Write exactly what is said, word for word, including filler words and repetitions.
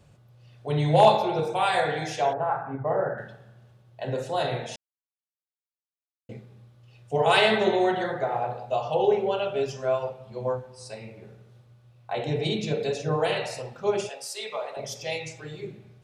When you walk through the fire, you shall not be burned, and the flame shall not consume you. For I am the Lord your God, the Holy One of Israel, your Savior. I give Egypt as your ransom, Cush and Seba in exchange for you.